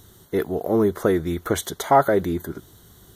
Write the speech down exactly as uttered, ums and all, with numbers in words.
it will only play the push-to-talk I D through the